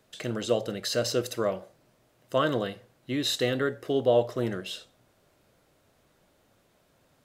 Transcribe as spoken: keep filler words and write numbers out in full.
can result in excessive throw. Finally, use standard pool ball cleaners.